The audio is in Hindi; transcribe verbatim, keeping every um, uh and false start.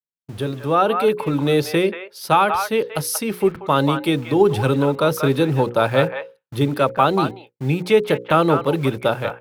जलद्वार के खुलने से साठ से अस्सी फुट पानी के दो झरनों का सृजन होता है, जिनका पानी नीचे चट्टानों पर गिरता है।